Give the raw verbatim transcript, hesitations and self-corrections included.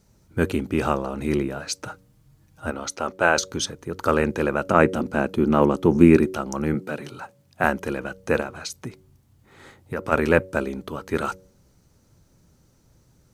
Mökin pihalla on hiljaista. Ainoastaan pääskyset, jotka lentelevät aitan päätyyn naulatun viiritangon ympärillä, ääntelevät terävästi. Ja pari leppälintua tirahtaa.